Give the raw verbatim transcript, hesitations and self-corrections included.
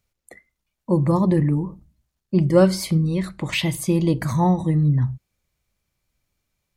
Au bord de l'eau, ils doivent s'unir pour chasser les grands ruminants.